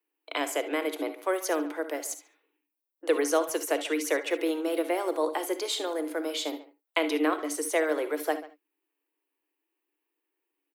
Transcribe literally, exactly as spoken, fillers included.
asset management for its own purpose. The results of such research are being made available as additional information and do not necessarily reflect